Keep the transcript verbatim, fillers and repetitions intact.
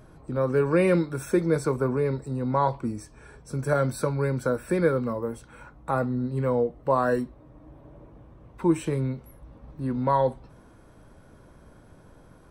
You know, the rim, the thickness of the rim in your mouthpiece. Sometimes some rims are thinner than others. And, you know, by pushing your mouth